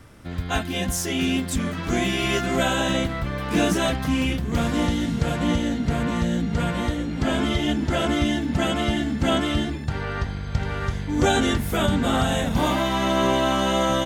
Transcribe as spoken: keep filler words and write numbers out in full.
I can't seem to breathe right, 'cause I keep running, running, running, running, running, running, running, running, running from my heart.